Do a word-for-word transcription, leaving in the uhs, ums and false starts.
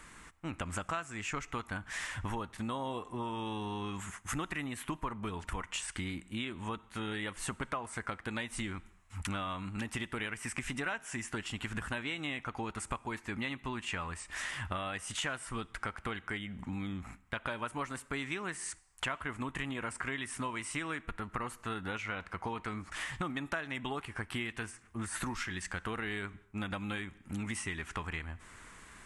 Ну, там заказы, еще что-то, вот, но э, внутренний ступор был творческий, и вот э, я все пытался как-то найти э, на территории Российской Федерации источники вдохновения, какого-то спокойствия, у меня не получалось. Э, сейчас вот как только такая возможность появилась, чакры внутренние раскрылись с новой силой, просто даже от какого-то, ну, ментальные блоки какие-то струшились, которые надо мной висели в то время.